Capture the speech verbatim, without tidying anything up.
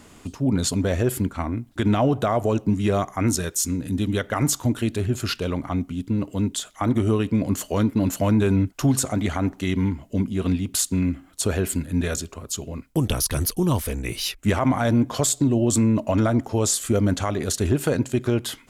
zu tun ist und wer helfen kann. Genau da wollten wir ansetzen, indem wir ganz konkrete Hilfestellung anbieten und Angehörigen und Freunden und Freundinnen Tools an die Hand geben, um ihren Liebsten zu helfen in der Situation. Und das ganz unaufwendig. Wir haben einen kostenlosen Online-Kurs für mentale Erste Hilfe entwickelt.